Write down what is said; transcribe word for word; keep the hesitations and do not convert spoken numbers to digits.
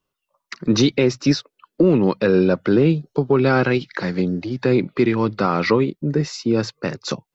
Ĝi estis unu el la plej popularaj kaj venditaj periodaĵoj de sia speco.